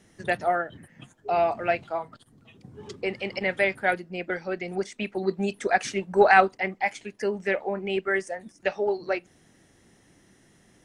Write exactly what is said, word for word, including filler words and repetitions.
that are uh, like um, in, in, in a very crowded neighborhood, in which people would need to actually go out and actually tell their own neighbors, and the whole like